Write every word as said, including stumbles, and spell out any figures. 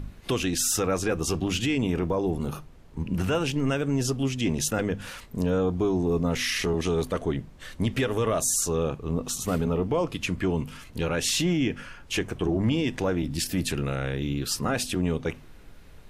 тоже из разряда заблуждений рыболовных. Да даже, наверное, не заблуждений. С нами был наш уже такой не первый раз с нами на рыбалке чемпион России, человек, который умеет ловить действительно, и снасти у него такие.